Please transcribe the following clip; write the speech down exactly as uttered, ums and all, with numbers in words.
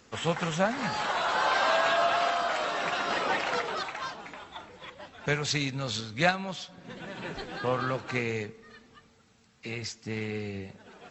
los otros años. Pero si nos guiamos por lo que este